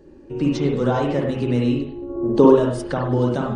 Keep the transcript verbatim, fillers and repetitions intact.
पीछे बुराई करने की मेरी दो लफ्ज कम बोलता हूँ।